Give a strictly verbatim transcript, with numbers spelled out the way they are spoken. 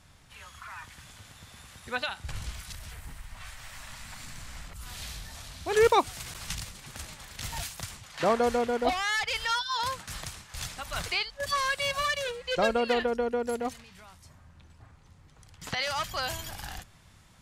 来ました。Mana dia bawah? Down, down, down, down, down. Oh, dia low. Apa? Dia low ni, bawah ni. Down, down, down, down, down, down, down. Tak tengok apa.